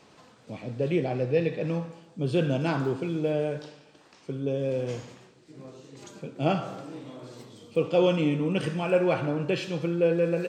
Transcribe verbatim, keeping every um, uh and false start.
واحد دليل على ذلك أنه ما زلنا نعملوا في ال في ال في, ها؟ في القوانين ونخدموا على أرواحنا وندشنوا في